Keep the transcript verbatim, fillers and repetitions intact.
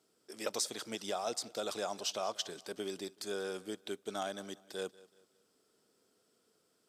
wird das vielleicht medial zum Teil ein bisschen anders dargestellt. Eben weil dort äh, wird jemand einer mit äh,